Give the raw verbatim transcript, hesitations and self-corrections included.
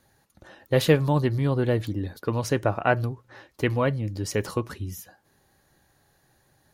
L'achèvement des murs de la ville, commencés par Hanno, témoigne de cette reprise.